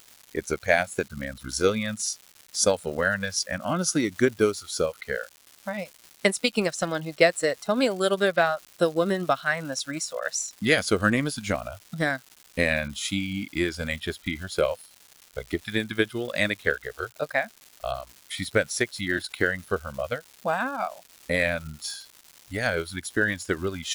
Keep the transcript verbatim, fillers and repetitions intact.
It's a path that demands resilience, self-awareness, and honestly, a good dose of self-care. Right. And speaking of someone who gets it, tell me a little bit about the woman behind this resource. Yeah, so her name is Ajana. Yeah. And she is an H S P herself, a gifted individual and a caregiver. Okay. Um, she spent six years caring for her mother. Wow. And yeah, it was an experience that really